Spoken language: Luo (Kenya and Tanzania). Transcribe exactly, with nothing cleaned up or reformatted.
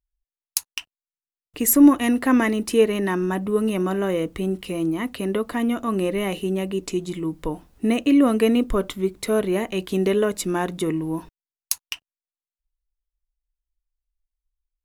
Kisumu en kama nitiere nam maduong'ie moloyo e piny Kenya kendo kanyo ong'ere ahinya gi tij lupo. Ne iluonge ni Port Victoria e kinde loch mar Joluo.